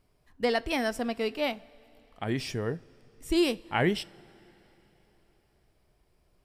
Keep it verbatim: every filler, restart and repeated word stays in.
de la tienda, se me quedó y qué. Are you sure? Sí. Are you